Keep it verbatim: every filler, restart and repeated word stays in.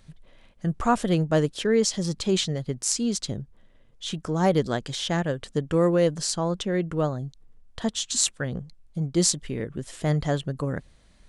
and profiting by the curious hesitation that had seized him, she glided like a shadow to the doorway of the solitary dwelling, touched a spring, and disappeared with phantasmagoric